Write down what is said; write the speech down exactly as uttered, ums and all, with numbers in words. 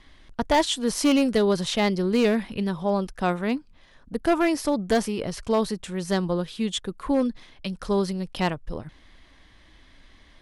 Attached to the ceiling there was a chandelier in a holland covering. The covering so dusty as closely to resemble a huge cocoon enclosing a caterpillar.